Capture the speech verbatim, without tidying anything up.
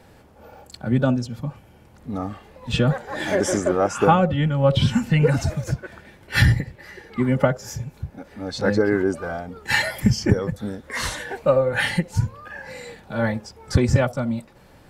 Have you done this before? No. You sure? This is the last time. How do you know what finger to put? You've been practicing? No, she actually raised her hand. She helped me. All right. All right. So you say after me,